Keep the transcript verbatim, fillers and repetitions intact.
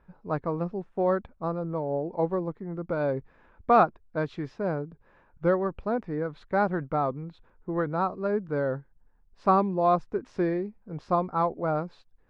like a little fort on a knoll overlooking the bay. But, as she said, there were plenty of scattered Bowdens who were not laid there, some lost at sea and some out west,